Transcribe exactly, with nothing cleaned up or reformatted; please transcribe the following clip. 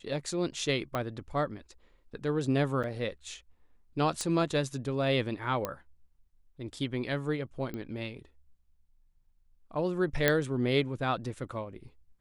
excellent shape by the department that there was never a hitch, not so much as the delay of an hour, in keeping every appointment made. All the repairs were made without difficulty,